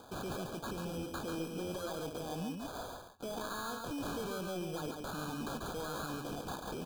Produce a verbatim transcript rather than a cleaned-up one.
this opportunity to read aloud again, there are considerable wait times for a home therapy.